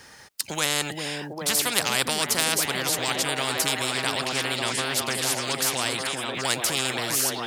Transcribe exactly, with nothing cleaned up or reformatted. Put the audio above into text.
when, when just from the eyeball test, when you're just watching it on T V, you're not looking at any numbers, but it just looks like one team is